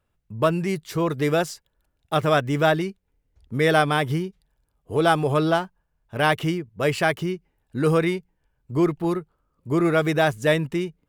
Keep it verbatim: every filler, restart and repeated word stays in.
बन्दी छोर दिवस अथवा दिवाली, मेला माघी, होला मोहल्ला, राखी, बैशाखी, लोहरी, गुरपुर, गुरु रविदास जयन्ती